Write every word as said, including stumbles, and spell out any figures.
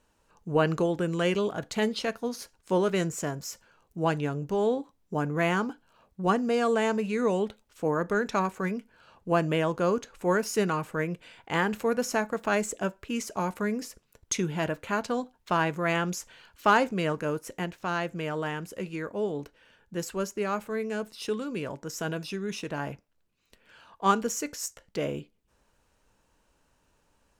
one golden ladle of ten shekels full of incense, one young bull, one ram, one male lamb a year old for a burnt offering, one male goat for a sin offering, and for the sacrifice of peace offerings, two head of cattle, five rams, five male goats, and five male lambs a year old. This was the offering of Shelumiel, the son of Jerushadai. On the sixth day,